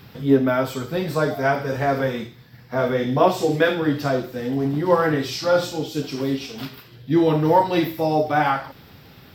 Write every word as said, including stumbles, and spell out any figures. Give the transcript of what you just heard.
E M S or things like that that have a have a muscle memory type thing. When you are in a stressful situation, you will normally fall back